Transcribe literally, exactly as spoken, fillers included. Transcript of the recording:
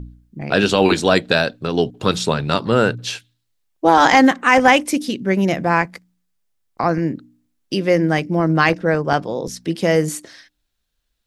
Right. I just always like that, that little punchline, not much. Well, and I like to keep bringing it back on even like more micro levels, because